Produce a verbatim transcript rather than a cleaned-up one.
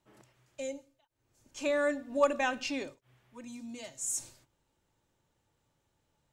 And Karen, what about you? What do you miss?